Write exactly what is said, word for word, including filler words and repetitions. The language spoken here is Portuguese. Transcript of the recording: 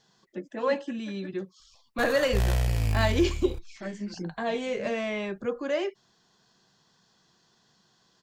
Tem que ter um equilíbrio. Mas beleza. Aí, Faz sentido. aí é, procurei